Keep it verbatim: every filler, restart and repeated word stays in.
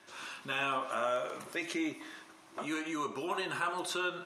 Now, uh, Vicky, you, you were born in Hamilton,